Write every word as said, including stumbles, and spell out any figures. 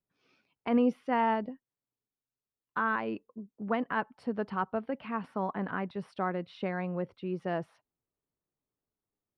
And he said, I went up to the top of the castle and I just started sharing with Jesus